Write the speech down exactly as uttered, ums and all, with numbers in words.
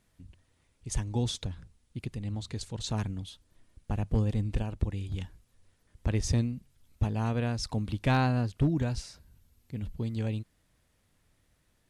es angosta y que tenemos que esforzarnos para poder entrar por ella. Parecen palabras complicadas, duras, que nos pueden llevar in-